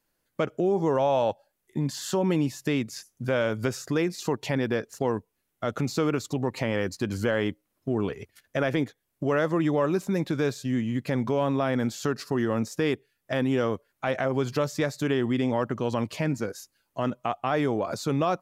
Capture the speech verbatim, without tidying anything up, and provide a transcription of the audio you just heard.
But overall, in so many states, the the slates for candidate for uh, conservative school board candidates did very poorly. And I think wherever you are listening to this, you you can go online and search for your own state. And you know, I, I was just yesterday reading articles on Kansas, on uh, Iowa. So not